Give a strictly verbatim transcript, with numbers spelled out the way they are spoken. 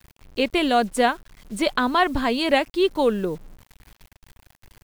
এতে লজ্জা, যে আমার ভাইয়েরা কী করল।